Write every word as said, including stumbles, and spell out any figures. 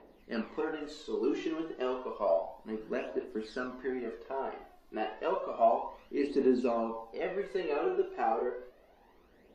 and put it in solution with alcohol. They've left it for some period of time. And that alcohol is to dissolve everything out of the powder